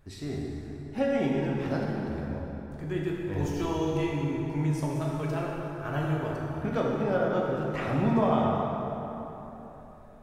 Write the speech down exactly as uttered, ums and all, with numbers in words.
해외 이민을 받아들이면 돼요. 근데 이제 네. 보수적인 국민성상 그걸 잘 안 하려고 하죠. 그러니까 우리나라가 그래서 다문화